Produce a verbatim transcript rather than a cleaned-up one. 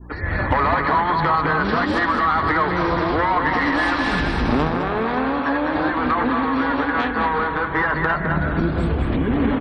Well, a lot of comments gone there. The taxi, we're going to have to go walking again. And there was no problem there, but there was no P S F.